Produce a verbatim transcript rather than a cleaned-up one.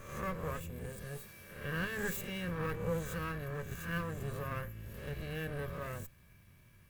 she is. And I understand what goes on and what the challenges are at the end of uh,